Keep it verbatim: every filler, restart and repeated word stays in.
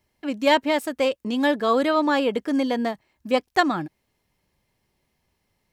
വിദ്യാഭ്യാസത്തെ നിങ്ങൾ ഗൗരവമായി എടുക്കുന്നില്ലെന്ന് വ്യക്തമാണ്.